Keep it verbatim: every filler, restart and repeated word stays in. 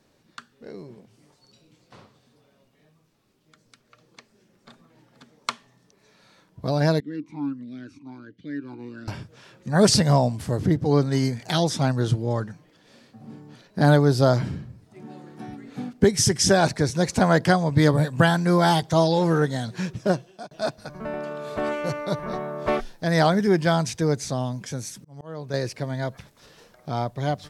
Ooh. Well, I had a great time last night. I played at a uh, nursing home for people in the Alzheimer's ward. And it was a big success because next time I come, it'll be a brand new act all over again. Anyhow, let me do a John Stewart song since Memorial Day is coming up. Uh, perhaps